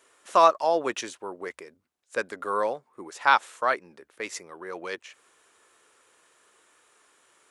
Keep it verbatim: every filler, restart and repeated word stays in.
"Thought all witches were wicked," said the girl, who was half frightened at facing a real witch.